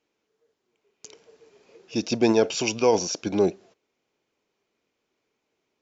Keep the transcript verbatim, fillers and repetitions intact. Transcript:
я тебя не обсуждал за спиной